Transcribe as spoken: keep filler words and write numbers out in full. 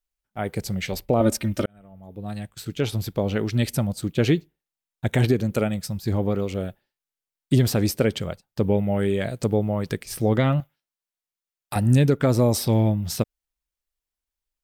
aj keď som išiel s plaveckým trénerom alebo na nejakú súťaž, som si povedal, že už nechcem moc súťažiť a každý jeden tréning som si hovoril, že idem sa vystrečovať. To bol môj, to bol môj taký slogan a nedokázal som sa